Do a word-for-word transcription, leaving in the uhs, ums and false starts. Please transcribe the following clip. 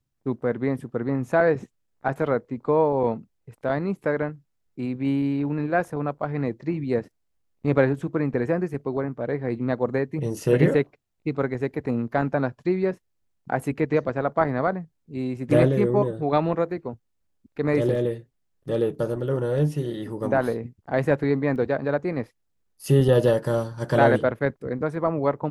Súper bien, súper bien. ¿Sabes? Hace ratico estaba en Instagram y vi un enlace a una página de trivias. Y me pareció súper interesante y se puede jugar en pareja. Y me acordé de ti, ¿En porque serio? sé, que- sí, porque sé que te encantan las trivias. Así que te voy a pasar la página, ¿vale? Y si tienes Dale de tiempo, una. jugamos un ratico. ¿Qué me Dale, dices? dale. Dale, pásamelo una vez y, y jugamos. Dale, ahí se la estoy enviando. ¿Ya, ya la tienes? Sí, ya, ya, acá, acá la Dale, vi. perfecto. Entonces vamos a jugar